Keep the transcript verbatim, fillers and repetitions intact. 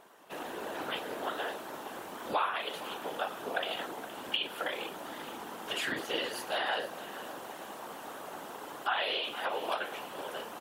I might want to lie to people about who I am and be afraid. The truth is that I have a lot of people that